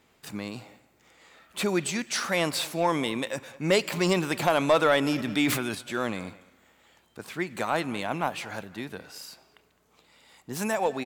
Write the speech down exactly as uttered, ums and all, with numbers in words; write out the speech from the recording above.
with me. Two, would you transform me, make me into the kind of mother I need to be for this journey? But three, guide me. I'm not sure how to do this. Isn't that what we